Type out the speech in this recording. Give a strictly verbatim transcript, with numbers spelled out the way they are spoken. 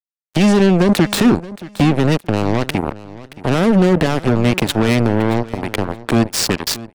He's an inventor too, even if an unlucky one, and I've no doubt he'll make his way in the world and become a good citizen.